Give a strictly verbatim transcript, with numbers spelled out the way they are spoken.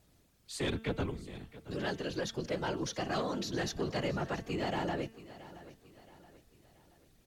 Ser Catalunya. Nosaltres l'escoltem al Buscar Raons, l'escoltarem a partir d'ara a la B.